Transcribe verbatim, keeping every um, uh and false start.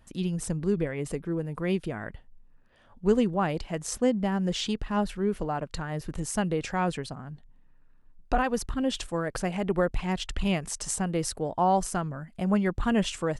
eating some blueberries that grew in the graveyard. Willie White had slid down the sheep house roof a lot of times with his Sunday trousers on. But I was punished for it because I had to wear patched pants to Sunday school all summer, and when you're punished for a